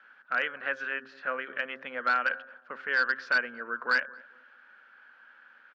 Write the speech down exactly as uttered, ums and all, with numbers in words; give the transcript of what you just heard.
I even hesitated to tell you anything about it, for fear of exciting your regret.